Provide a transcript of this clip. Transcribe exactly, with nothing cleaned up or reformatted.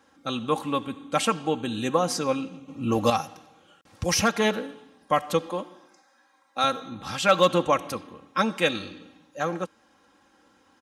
আল বুখলু বিত-তাশাব্বুহ বিল-লিবাস ওয়াল-লুগাত, পোশাকের পার্থক্য আর ভাষাগত পার্থক্য। আঙ্কেল এখনকার